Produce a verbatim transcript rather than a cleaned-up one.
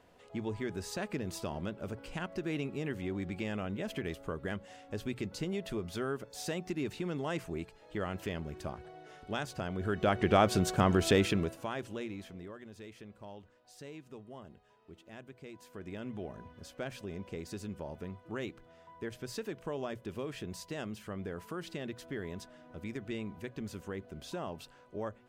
You will hear the second installment of a captivating interview we began on yesterday's program as we continue to observe Sanctity of Human Life Week here on Family Talk. Last time we heard Doctor Dobson's conversation with five ladies from the organization called Save the One, which advocates for the unborn, especially in cases involving rape. Their specific pro-life devotion stems from their firsthand experience of either being victims of rape themselves or